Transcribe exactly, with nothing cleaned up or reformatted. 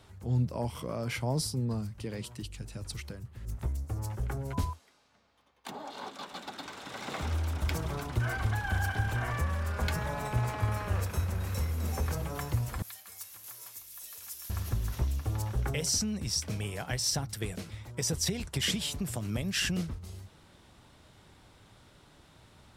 und auch äh, Chancengerechtigkeit herzustellen. Essen ist mehr als satt werden. Es erzählt Geschichten von Menschen,